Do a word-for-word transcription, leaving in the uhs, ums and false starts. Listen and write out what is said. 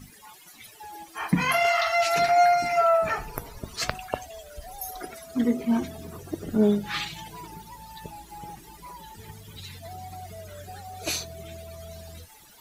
देखिए